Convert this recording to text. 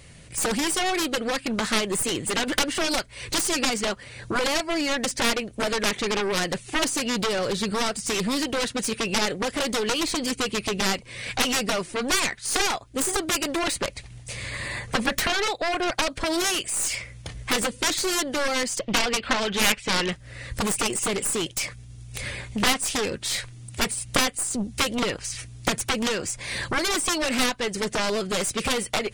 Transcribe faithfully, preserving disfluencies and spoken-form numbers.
So he's already been working behind the scenes. And I'm, I'm sure, look, just so you guys know, whenever you're deciding whether or not you're going to run, the first thing you do is you go out to see whose endorsements you can get, what kind of donations you think you can get, and you go from there. So, this is a big endorsement. The Fraternal Order of Police has officially endorsed Delegate Carl Jackson for the state Senate seat. That's huge. That's, that's big news. That's big news. We're going to see what happens with all of this because